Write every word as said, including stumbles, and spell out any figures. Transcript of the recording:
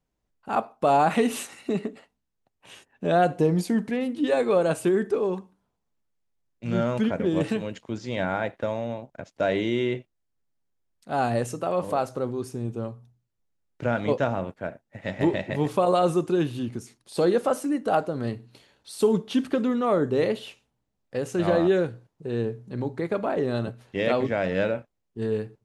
Rapaz, até me surpreendi agora, acertou. De Não, cara, eu gosto primeira. muito de cozinhar, então essa daí, Ah, essa tava ó, fácil pra você então. pra mim Ó, tava, cara. vou, vou falar as outras dicas. Só ia facilitar também. Sou típica do Nordeste. Essa já Ah, ia. É, é moqueca baiana. Tá, queca o- já era. é.